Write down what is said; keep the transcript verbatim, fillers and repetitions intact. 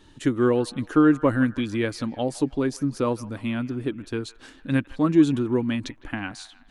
The two girls, encouraged by her enthusiasm, also place themselves in the hands of the hypnotist, and it plunges into the romantic past.